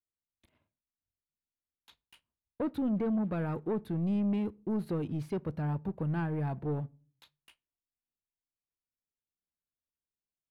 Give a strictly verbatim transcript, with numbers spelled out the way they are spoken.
Otu nde mụbara otu n'ime ụzọ ise pụtara puku narị abụọ.